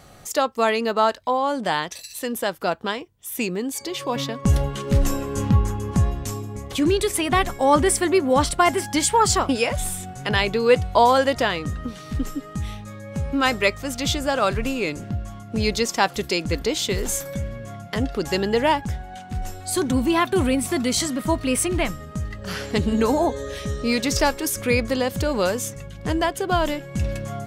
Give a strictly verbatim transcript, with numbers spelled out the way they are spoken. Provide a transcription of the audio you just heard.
Stop worrying about all that since I've got my Siemens dishwasher. You mean to say that all this will be washed by this dishwasher? Yes, and I do it all the time. My breakfast dishes are already in. You just have to take the dishes and put them in the rack. So do we have to rinse the dishes before placing them? No, you just have to scrape the leftovers and that's about it.